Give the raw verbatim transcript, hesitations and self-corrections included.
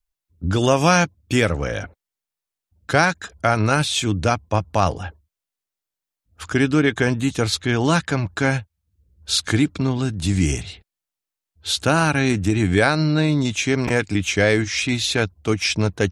Глава первая. Как она сюда попала? В коридоре кондитерской «Лакомка» скрипнула дверь. Старая, деревянная, ничем не отличающаяся от точно